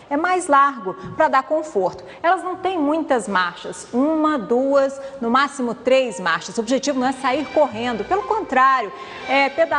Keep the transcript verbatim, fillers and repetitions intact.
É mais largo para dar conforto. Elas não têm muitas marchas, uma, duas, no máximo três marchas. O objetivo não é sair correndo, pelo contrário, é pedalar.